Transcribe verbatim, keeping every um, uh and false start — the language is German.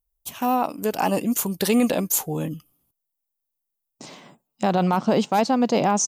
Ja, wird eine Impfung dringend empfohlen. Ja, dann mache ich weiter mit der ersten